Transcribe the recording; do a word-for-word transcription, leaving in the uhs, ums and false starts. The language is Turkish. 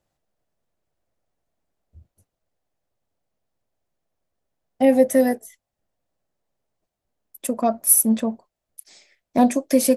Evet, evet. Çok haklısın, çok. Yani çok teşekkür